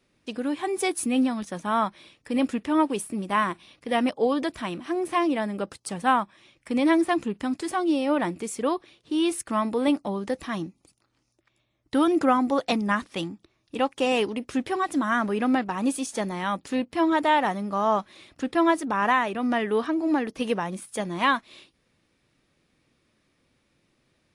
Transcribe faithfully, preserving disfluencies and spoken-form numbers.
식으로 현재 진행형을 써서 그는 불평하고 있습니다. 그 다음에 all the time, 항상 이라는 걸 붙여서 그는 항상 불평투성이에요 라는 뜻으로 he is grumbling all the time. Don't grumble at nothing. 이렇게 우리 불평하지 마 뭐 이런 말 많이 쓰시잖아요. 불평하다라는 거 불평하지 마라 이런 말로 한국말로 되게 많이 쓰잖아요.